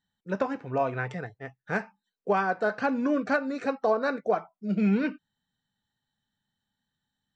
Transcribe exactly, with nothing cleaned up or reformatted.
แล้วต้องให้ผมรออีกนานแค่ไหนเนี่ยฮะกว่าจะขั้นนู่นขั้นนี้ขั้นตอนนั่นกว่าอื้อหือ